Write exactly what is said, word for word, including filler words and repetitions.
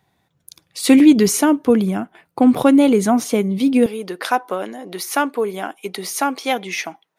Celui de Saint-Paulien comprenait les anciennes vigueries de Craponne, de Saint-Paulien et de Saint-Pierre-du-Champ.